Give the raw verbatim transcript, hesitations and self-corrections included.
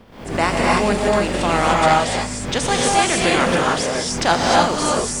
Back and forth point far objects, just like standard binoculars, to up close.